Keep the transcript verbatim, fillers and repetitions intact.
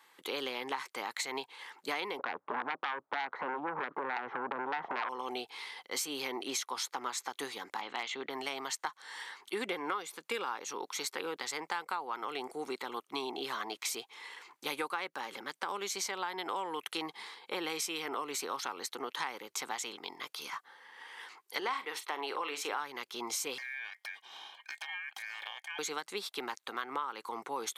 eleen lähteäkseni ja ennen kaikkea vapauttaakseni juhlatilaisuuden läsnäoloni siihen iskostamasta tyhjänpäiväisyyden leimasta. Yhden noista tilaisuuksista, joita sentään kauan olin kuvitellut niin ihaniksi, ja joka epäilemättä olisi sellainen ollutkin, ellei siihen olisi osallistunut häiritsevä silminnäkijä. Lähdöstäni olisi ainakin se, olisivat vihkimättömän maalikon poistumista